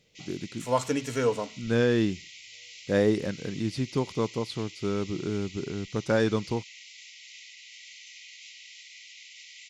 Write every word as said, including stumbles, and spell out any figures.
De, de, Ik verwacht er niet te veel van. Nee. Nee, en, en je ziet toch dat dat soort uh, uh, uh, partijen dan toch